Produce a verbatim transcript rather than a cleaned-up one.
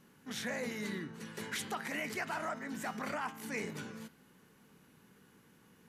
Что к реке торопимся, братцы!